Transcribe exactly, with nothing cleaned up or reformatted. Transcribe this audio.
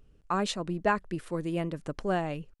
I shall be back before the end of the play.